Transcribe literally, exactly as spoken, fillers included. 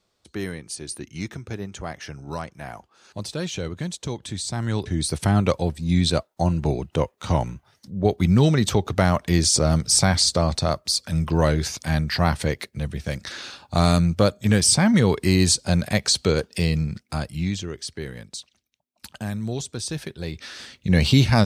experiences that you can put into action right now. On today's show, we're going to talk to Samuel, who's the founder of user onboard dot com. What we normally talk about is um, SaaS startups and growth and traffic and everything. Um, but, you know, Samuel is an expert in uh, user experience. And more specifically, you know, he has